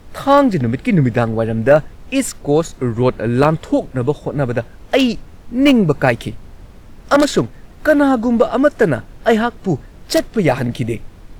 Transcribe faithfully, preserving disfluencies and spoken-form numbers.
ꯊꯥꯡꯖ ꯅꯨꯃꯤꯠꯀꯤ ꯅꯨꯃꯤꯗꯥꯡ ꯋꯥꯏꯔꯝꯗ ꯏꯁ ꯀꯣꯁꯠ ꯔꯣꯗ ꯂꯥꯟꯊꯣꯛꯅꯕ ꯍꯣꯠꯅꯕꯗ ꯑꯩ ꯅꯤꯡꯕ ꯀꯥꯏꯈꯤ, ꯑꯃꯁꯨꯡ ꯀꯅꯥꯒꯨꯝꯕ ꯑꯃꯠꯇꯅ ꯑꯩꯍꯥꯛꯄꯨ ꯆꯠꯄ ꯌꯥꯍꯟꯈꯤꯗꯦ꯫